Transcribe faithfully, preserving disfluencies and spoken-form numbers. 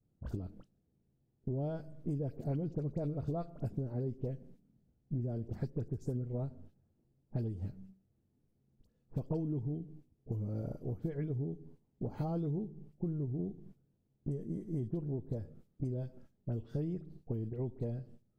الأخلاق، وإذا عملت مكان الأخلاق أثنى عليك بذلك حتى تستمر عليها. فقوله وفعله وحاله كله يجرك إلى الخير ويدعوك